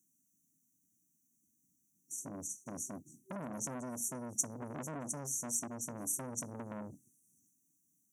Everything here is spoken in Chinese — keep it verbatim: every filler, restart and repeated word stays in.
是是是，那你们现在是教练，而且你在实习的时候你是教练吗？